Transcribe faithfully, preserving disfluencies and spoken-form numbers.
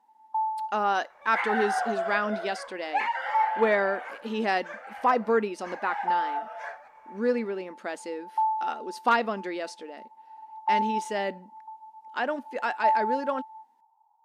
uh, after his, his round yesterday, where he had five birdies on the back nine. Really, really impressive. Uh, was five under yesterday. And he said, I don't, fe- I, I really don't